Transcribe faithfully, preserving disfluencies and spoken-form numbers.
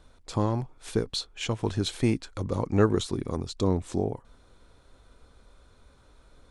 Tom Phipps shuffled his feet about nervously on the stone floor.